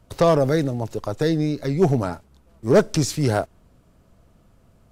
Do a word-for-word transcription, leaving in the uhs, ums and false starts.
اختار بين المنطقتين أيهما يركز فيها